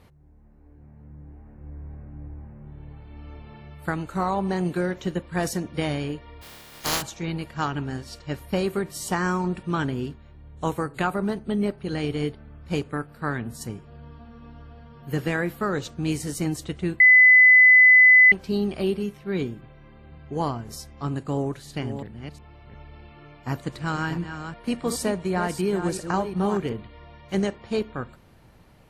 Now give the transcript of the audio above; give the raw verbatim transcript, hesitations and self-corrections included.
From Karl Menger to the present day, Austrian economists have favored sound money over government-manipulated paper currency. The very first Mises Institute in nineteen eighty-three was on the gold standard. At the time, people said the idea was outmoded and that paper